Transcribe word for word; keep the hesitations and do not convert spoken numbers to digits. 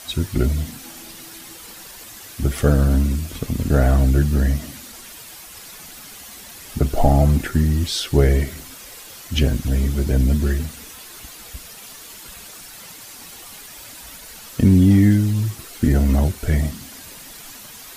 circling. The ferns on the ground are green. The palm trees sway gently within the breeze. And you feel no pain.